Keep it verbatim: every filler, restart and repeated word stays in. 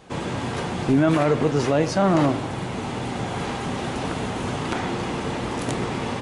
You remember how to put these lights on or no?